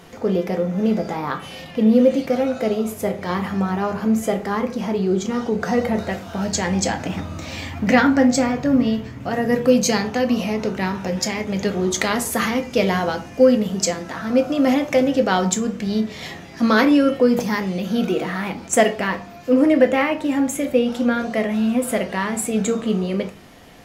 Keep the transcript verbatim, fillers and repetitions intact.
को लेकर उन्होंने बताया कि नियमितीकरण करें, सरकार हमारा और हम सरकार की हर योजना को घर घर तक पहुंचाने जाते हैं। ग्राम पंचायतों में, और अगर कोई जानता भी है तो ग्राम पंचायत में तो रोजगार सहायक के अलावा कोई नहीं जानता। हम इतनी मेहनत करने के बावजूद भी हमारी ओर कोई ध्यान नहीं दे रहा है सरकार। उन्होंने बताया कि हम सिर्फ एक ही मांग कर रहे हैं सरकार से, जो कि नियमित